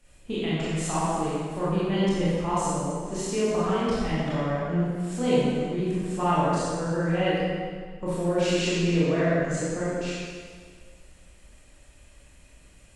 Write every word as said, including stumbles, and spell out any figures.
He entered softly, for he meant, if possible, to steal behind Pandora and fling a wreath of flowers over her head before she should be aware of his approach.